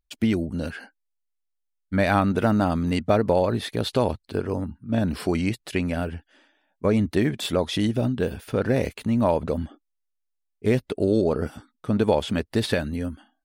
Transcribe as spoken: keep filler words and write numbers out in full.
spioner, med andra namn i barbariska stater och människoyttringar, var inte utslagsgivande för räkning av dem. Ett år kunde vara som ett decennium,